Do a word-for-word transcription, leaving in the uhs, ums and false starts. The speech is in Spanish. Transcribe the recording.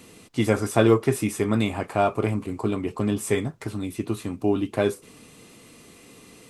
Quizás es algo que sí se maneja acá, por ejemplo, en Colombia con el SENA, que es una institución pública